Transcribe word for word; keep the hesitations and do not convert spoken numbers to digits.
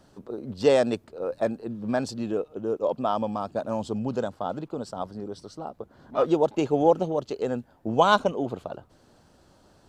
jij en ik uh, en de mensen die de, de, de opname maken en onze moeder en vader, die kunnen s'avonds niet rustig slapen. Uh, je wordt tegenwoordig word je in een wagen overvallen.